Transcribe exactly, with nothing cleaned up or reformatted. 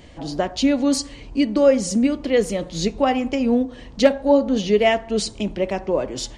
dos dativos e dois mil trezentos e quarenta e um de acordos diretos em precatórios.